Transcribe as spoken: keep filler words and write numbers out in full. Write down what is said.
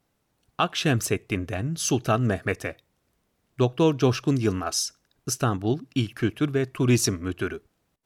Akşemseddin'den Sultan Mehmet'e. Doktor Coşkun Yılmaz, İstanbul İl Kültür ve Turizm Müdürü.